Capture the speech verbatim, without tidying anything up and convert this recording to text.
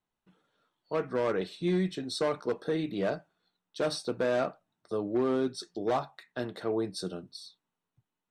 I'd write a huge encyclopedia just about the words luck and coincidence.